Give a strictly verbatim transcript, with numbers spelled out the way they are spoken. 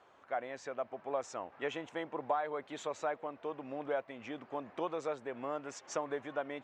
carência da população. E a gente vem para o bairro aqui, só sai quando todo mundo é atendido, quando todas as demandas são devidamente